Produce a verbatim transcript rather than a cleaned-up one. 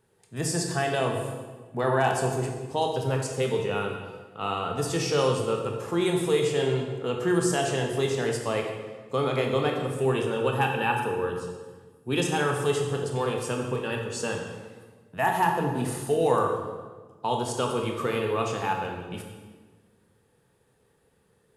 This is kind of where we're at. So if we pull up this next table, John, uh, this just shows the, the pre-inflation, or the pre-recession inflationary spike, going, again, going back to the forties, and then what happened afterwards. We just had an inflation print this morning of seven point nine percent. That happened before all this stuff with Ukraine and Russia happened.